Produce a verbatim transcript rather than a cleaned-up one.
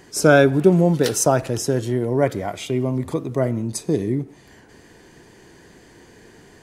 So we've done one bit of psychosurgery already, actually, when we cut the brain in two.